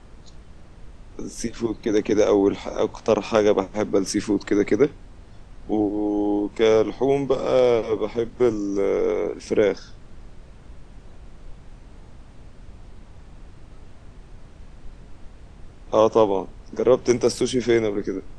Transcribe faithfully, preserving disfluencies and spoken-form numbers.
السي فود كده كده اول ح... اكتر حاجة بحب السي فود كده كده. وكلحوم بقى بحب ال- الفراخ. اه طبعا. جربت انت السوشي فين قبل كده؟